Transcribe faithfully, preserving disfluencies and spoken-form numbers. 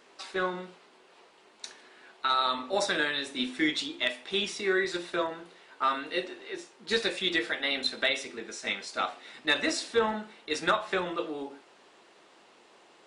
film, um, also known as the Fuji F P series of film. Um, it, it's just a few different names for basically the same stuff. Now this film is not film that will